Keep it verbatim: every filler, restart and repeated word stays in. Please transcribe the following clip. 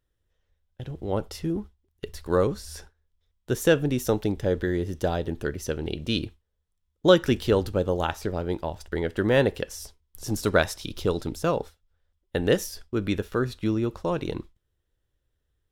I don't want to. It's gross. The seventy-something Tiberius died in thirty-seven A D, likely killed by the last surviving offspring of Germanicus, since the rest he killed himself. And this would be the first Julio Claudian.